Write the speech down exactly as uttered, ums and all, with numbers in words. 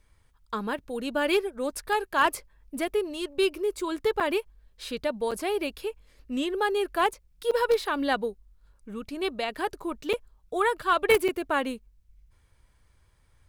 আমার পরিবারের রোজকার কাজ যাতে নির্বিঘ্নে চলতে পারে সেটা বজায় রেখে নির্মাণের কাজ কীভাবে সামলাবো? রুটিনে ব্যাঘাত ঘটলে ওরা ঘাবড়ে যেতে পারে।